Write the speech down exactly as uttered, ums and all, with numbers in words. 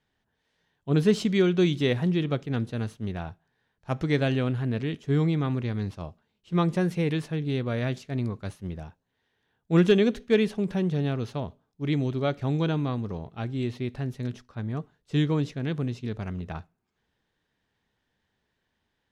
어느새 십이월도 이제 한 주일밖에 남지 않았습니다. 바쁘게 달려온 한 해를 조용히 마무리하면서 희망찬 새해를 설계해봐야 할 시간인 것 같습니다. 오늘 저녁은 특별히 성탄 전야로서 우리 모두가 경건한 마음으로 아기 예수의 탄생을 축하하며 즐거운 시간을 보내시길 바랍니다.